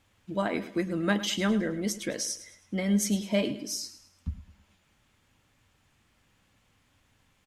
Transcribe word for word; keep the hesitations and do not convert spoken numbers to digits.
wife with a much younger mistress, Nancy Hayes.